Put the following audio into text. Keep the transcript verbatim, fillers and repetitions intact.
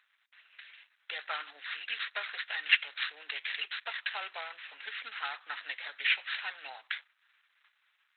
Der Bahnhof Wiegelsbach ist eine Station der Krebsbachtalbahn von Hüffenhardt nach Neckarbischofsheim Nord.